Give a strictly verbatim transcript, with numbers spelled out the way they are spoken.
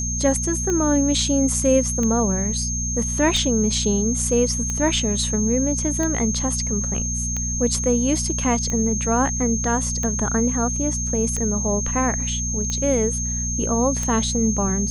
Just as the mowing machine saves the mowers, the threshing machine saves the threshers from rheumatism and chest complaints, which they used to catch in the draught and dust of the unhealthiest place in the whole parish, which is the old-fashioned barns